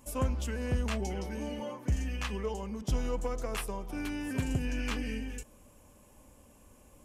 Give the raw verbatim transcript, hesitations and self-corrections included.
Son tué où on vit, tout le monde nous tue pas qu'à sentir.